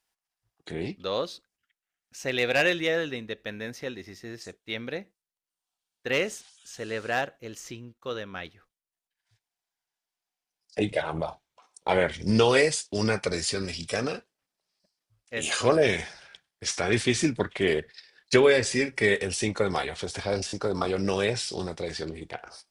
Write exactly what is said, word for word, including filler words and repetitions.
Ok. Dos, celebrar el Día de la Independencia el dieciséis de septiembre. Tres, celebrar el cinco de mayo. Ay, caramba. A ver, no es una tradición mexicana. Es Híjole, correcto. está difícil porque yo voy a decir que el cinco de mayo, festejar el cinco de mayo no es una tradición mexicana.